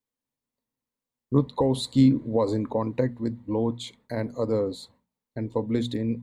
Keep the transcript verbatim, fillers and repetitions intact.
Rutkowski was in contact with Bloch and others, and published in